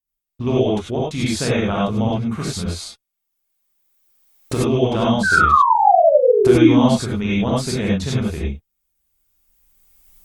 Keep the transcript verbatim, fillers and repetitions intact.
Lord, what do you say about the modern Christmas? The Lord answered, Do you ask of me once again, Timothy?